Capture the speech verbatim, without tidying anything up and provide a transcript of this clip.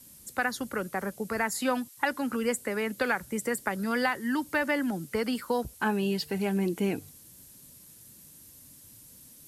para su pronta recuperación. Al concluir este evento, la artista española Lupe Belmonte dijo: a mí especialmente